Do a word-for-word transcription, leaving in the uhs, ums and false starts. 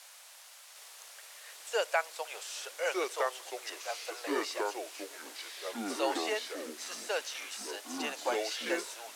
这当中有十二个咒诅，简单分类一下。首先是设计与神之间的关系跟食物